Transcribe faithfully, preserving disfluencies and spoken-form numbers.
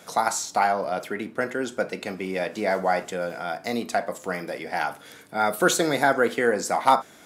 class style uh, three D printers, but they can be uh, D I Y to uh, any type of frame that you have. Uh, first thing we have right here is the hop.